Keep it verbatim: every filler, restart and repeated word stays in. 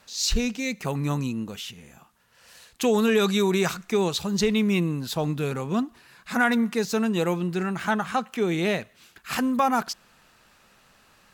세계 경영인 것이에요. 저 오늘 여기 우리 학교 선생님인 성도 여러분, 하나님께서는 여러분들은 한 학교에 한 반 학생